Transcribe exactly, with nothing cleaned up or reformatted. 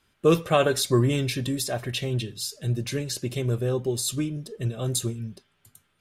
Both products were reintroduced after changes, and the drinks became available sweetened and unsweetened.